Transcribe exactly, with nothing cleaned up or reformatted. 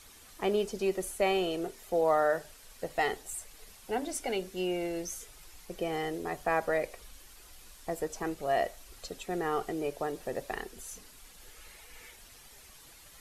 I need to do the same for the fence. And I'm just going to use, again, my fabric as a template to trim out and make one for the fence.